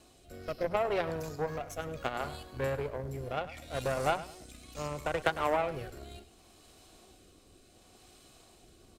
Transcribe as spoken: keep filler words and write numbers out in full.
Satu hal yang gue nggak sangka dari All New Rush adalah uh, tarikan awalnya.